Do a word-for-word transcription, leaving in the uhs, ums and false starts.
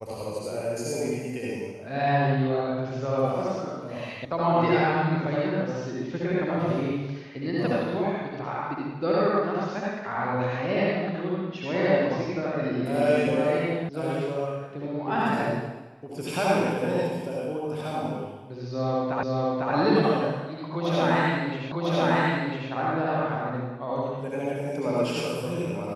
فخلاص بقى لسه جديد تاني. ايوه بالظبط. طبعا دي اهم فايده، بس الفكره كمان في ايه؟ ان انت بتروح بتع- بتدرب نفسك على الحياه، ممكن تكون شويه بسيطه ايوه الاجتماعيه، بالظبط، ايوه، تبقى مؤهل. وبتتحمل كمان، في قوة تحمل. بالظبط بالظبط، تعلمك ده، يجي كوتش معاك مش كوتش معاك مش مش عارف ده، اروح اعلمه اه قول لي. لانك انت ما عندكش الرفاهيه،